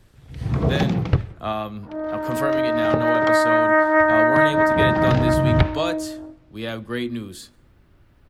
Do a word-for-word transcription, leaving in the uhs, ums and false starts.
Then um, I'm confirming it now. No episode. Uh, weren't able to get it done this week, but we have great news.